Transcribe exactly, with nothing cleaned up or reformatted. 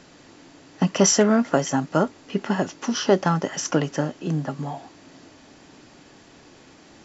At Caceres, for example, people have pushed her down the escalator in the mall.